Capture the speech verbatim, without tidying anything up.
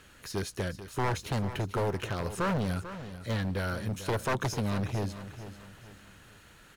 exist that forced him to go to California, and uh, instead of focusing on his